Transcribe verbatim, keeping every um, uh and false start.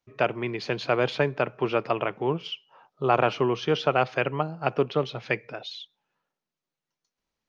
termini sense haver-se interposat el recurs, la resolució serà ferma a tots els efectes.